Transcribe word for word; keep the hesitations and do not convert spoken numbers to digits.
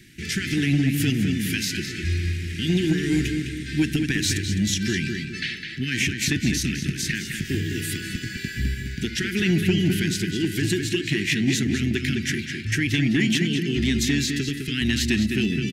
Traveling Film Festival. On the road with the best on screen. Why should Sydneysiders have all the fun? The Traveling Film Festival visits locations around the country, treating regional audiences to the finest in film.